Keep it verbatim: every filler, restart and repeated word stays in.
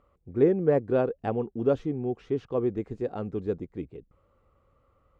Glenn ম্যাকগ্রার এমন উদাসীন মুখ শেষ কবে দেখেছে আন্তর্জাতিক ক্রিকেট?